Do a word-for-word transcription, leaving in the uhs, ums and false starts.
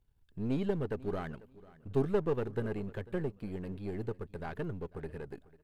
நீலமத புராணம் துர்லபவர்தனரின் கட்டளைக்கு இணங்கி எழுதப்பட்டதாக நம்பப்படுகிறது.